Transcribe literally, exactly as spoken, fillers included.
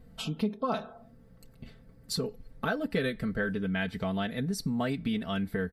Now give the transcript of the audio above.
She kicked butt. So I look at it compared to the Magic Online, and this might be an unfair